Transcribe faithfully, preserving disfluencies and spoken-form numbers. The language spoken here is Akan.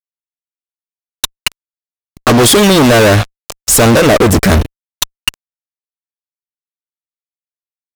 Abosom ni nara sanda na odikan